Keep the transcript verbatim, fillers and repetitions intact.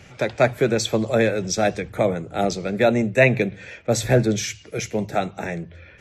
tak, tak für das von eurer Seite kommen. Also, wenn wir an ihn denken, was fällt uns spontan ein?